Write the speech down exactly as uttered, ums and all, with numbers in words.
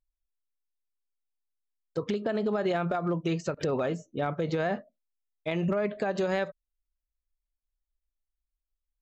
तो क्लिक करने के बाद यहाँ पे आप लोग देख सकते हो गाइस, यहाँ पे जो है एंड्रॉइड का जो है